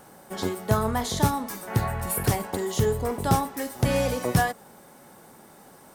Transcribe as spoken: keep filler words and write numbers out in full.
J'ai dans ma chambre, distraite, je contemple le téléphone.